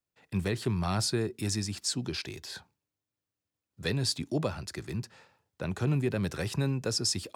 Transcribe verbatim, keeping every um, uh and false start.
in welchem Maße er sie sich zugesteht. Wenn es die Oberhand gewinnt, dann können wir damit rechnen, dass es sich